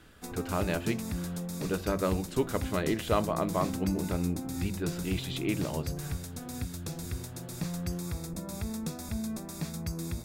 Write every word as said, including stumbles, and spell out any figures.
Total nervig. Und das hat dann ruckzuck, habe ich meine Edelstampfe an Band rum und dann sieht das richtig edel aus.